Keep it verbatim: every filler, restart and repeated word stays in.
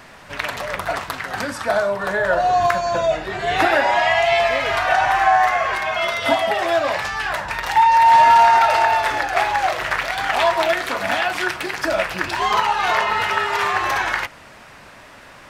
This guy over here. Oh, come here. Couple Little. All the way from Hazard, Kentucky.